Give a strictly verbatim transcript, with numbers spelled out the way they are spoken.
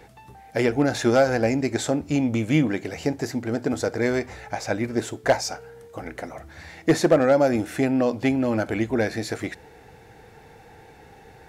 Hay algunas ciudades de la India que son invivibles, que la gente simplemente no se atreve a salir de su casa con el calor. Ese panorama de infierno digno de una película de ciencia ficción.